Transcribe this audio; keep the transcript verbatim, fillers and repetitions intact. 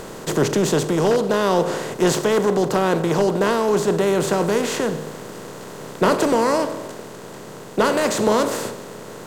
Verse two says, behold, now is favorable time. Behold, now is the day of salvation. Not tomorrow. Not next month.